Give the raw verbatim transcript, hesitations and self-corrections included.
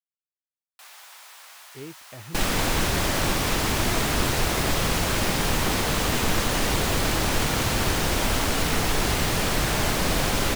ایک اہم